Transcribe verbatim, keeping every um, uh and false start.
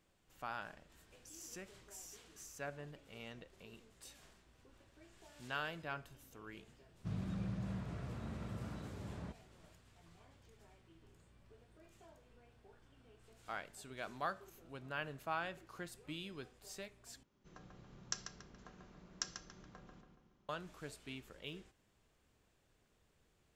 five, six, seven, and eight. Nine down to three. All right, so we got Mark with nine and five, Chris B with six, one, Chris B for eight,